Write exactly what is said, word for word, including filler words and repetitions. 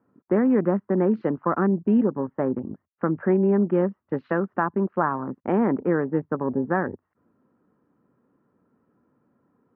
They're your destination for unbeatable savings, from premium gifts to show-stopping flowers and irresistible desserts.